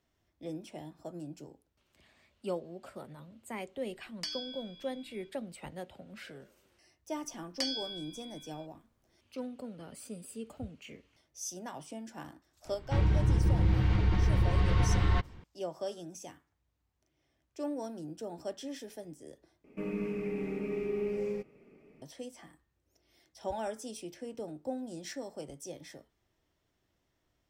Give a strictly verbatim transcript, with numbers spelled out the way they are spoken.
人权和民主有无可能在对抗中共专制政权的同时，加强中国民间的交往，中共的信息控制、洗脑宣传和高科技算法是否有效，有何影响？中国民众和知识分子的摧残，从而继续推动公民社会的建设。